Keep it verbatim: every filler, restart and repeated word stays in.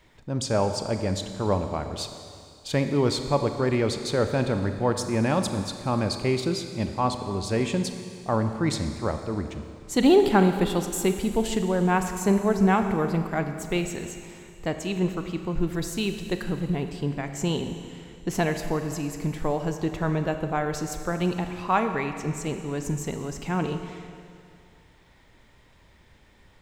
themselves against coronavirus. Saint Louis Public Radio's Sarah Fenton reports the announcements come as cases and hospitalizations are increasing throughout the region. City and county officials say people should wear masks indoors and outdoors in crowded spaces. That's even for people who've received the covid nineteen vaccine. The Centers for Disease Control has determined that the virus is spreading at high rates in Saint Louis and Saint Louis County,